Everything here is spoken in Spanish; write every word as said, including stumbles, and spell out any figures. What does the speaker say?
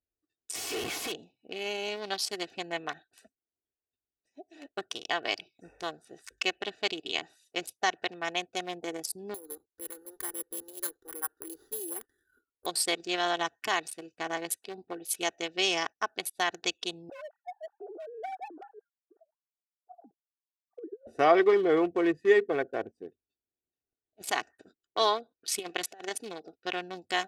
Sí, sí, eh, uno se defiende más. Ok, a ver, entonces, ¿qué preferirías? ¿Estar permanentemente desnudo, pero nunca detenido por la policía? ¿O ser llevado a la cárcel cada vez que un policía te vea, a pesar de que no? Salgo y me ve un policía y para la cárcel. Exacto. O siempre estar desnudo, pero nunca